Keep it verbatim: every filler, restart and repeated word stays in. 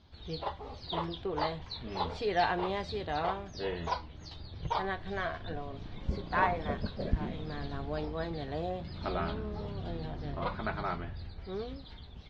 Untuk lah. Si dah amia si dah. Kanak-kanak lo si tai lah. Kai mana woi-woi ni le. Kanak. Kanak-kanak me. Hmm.